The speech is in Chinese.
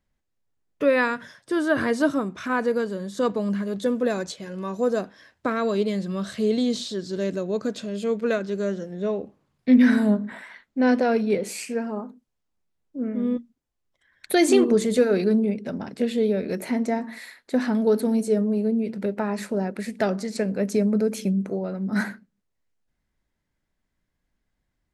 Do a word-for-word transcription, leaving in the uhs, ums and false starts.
对啊，就是还是很怕这个人设崩塌，就挣不了钱了嘛，或者扒我一点什么黑历史之类的，我可承受不了这个人肉。嗯，那倒也是哈。嗯，嗯最近不嗯，是就有一个女的嘛，就是有一个参加就韩国综艺节目，一个女的被扒出来，不是导致整个节目都停播了吗？